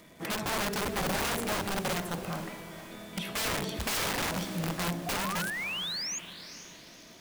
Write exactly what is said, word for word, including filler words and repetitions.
Katrin heute für ein neues Jahr im Wertherpark. Ich freue mich, ich freue mich, ich freue mich.